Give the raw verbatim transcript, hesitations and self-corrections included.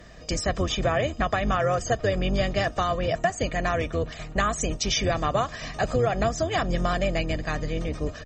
တင်ဆက်ဖို့ရှိပါတယ်နောက်ပိုင်းမှာတော့ဆက်သွယ်မေးမြန်းခန်းအပါအဝင်အပတ်စဉ်ကဏ္ဍတွေကိုနားဆင်ကြည့်ရှုရမှာပါအခုတော့နောက်ဆုံးရမြန်မာနဲ့နိုင်ငံတကာသတင်းတွေကို